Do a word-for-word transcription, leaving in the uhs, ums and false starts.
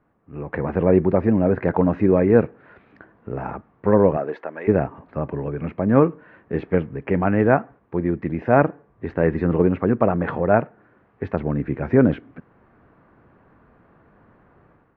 lo que va a hacer la Diputación una vez que ha conocido ayer la prórroga de esta medida adoptada por el Gobierno español es ver de qué manera puede utilizar esta decisión del Gobierno español para mejorar estas bonificaciones.